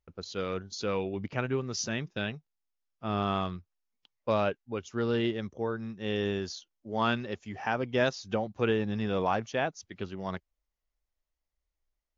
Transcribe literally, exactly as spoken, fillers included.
episode. So we'll be kind of doing the same thing. Um, but what's really important is, one, if you have a guest, don't put it in any of the live chats because we want to